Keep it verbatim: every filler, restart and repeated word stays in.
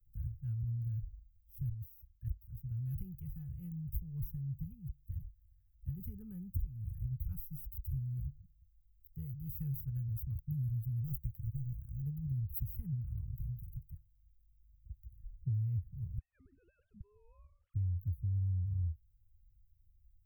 även om det känns bättre och sådär. Men jag tänker så här en till två centiliter eller till och med en trea, en klassisk trea. Det, det känns väl ändå som att nu är det rena spekulationer där, men det borde inte försämra någonting, kan jag tycka. Nej, och Forum och